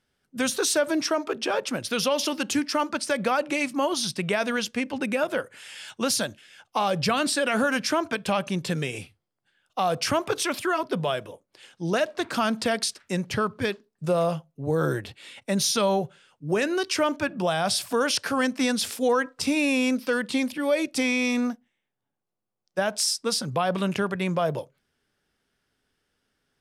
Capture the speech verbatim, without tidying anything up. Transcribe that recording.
There's the seven trumpet judgments. There's also the two trumpets that God gave Moses to gather his people together. Listen, uh, John said, I heard a trumpet talking to me. Uh, trumpets are throughout the Bible. Let the context interpret the word. And so when the trumpet blasts, First Corinthians fourteen, thirteen through eighteen, that's, listen, Bible interpreting Bible.